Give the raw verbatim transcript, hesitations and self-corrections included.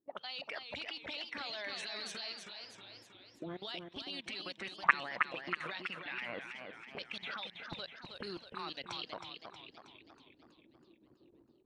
Like, like picking paint colors, I was like, what can you do with this palette that you recognize that can help put food on the table?